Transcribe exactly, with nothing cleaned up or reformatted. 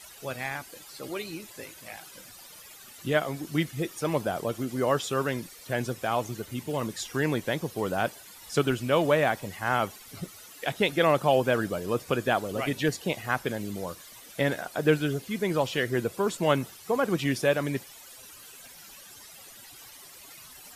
what happened. So what do you think happened? Yeah, we've hit some of that. Like we, we are serving tens of thousands of people, and I'm extremely thankful for that. So there's no way I can have, I can't get on a call with everybody. Let's put it that way. Like right. It just can't happen anymore. And there's, there's a few things I'll share here. The first one, going back to what you said, I mean, if,